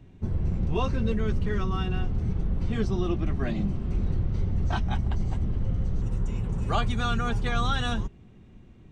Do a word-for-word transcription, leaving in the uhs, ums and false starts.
Welcome to North Carolina. Here's a little bit of rain. Rocky Mount, North Carolina.